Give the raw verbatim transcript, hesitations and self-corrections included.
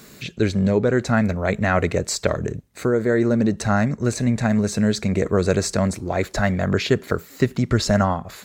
There's no better time than right now to get started. For a very limited time, Listening Time listeners can get Rosetta Stone's lifetime membership for fifty percent off.